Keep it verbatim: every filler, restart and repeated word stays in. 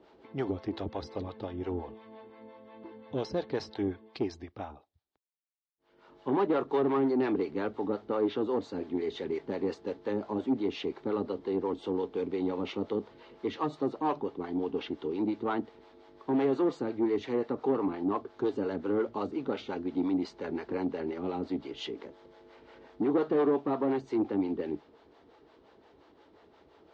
Nyugati tapasztalatairól. A szerkesztő Kézdi Pál. A magyar kormány nemrég elfogadta és az országgyűlés elé terjesztette az ügyészség feladatairól szóló törvényjavaslatot és azt az alkotmánymódosító indítványt, amely az országgyűlés helyett a kormánynak közelebbről az igazságügyi miniszternek rendelni alá az ügyészséget. Nyugat-Európában ez szinte mindenütt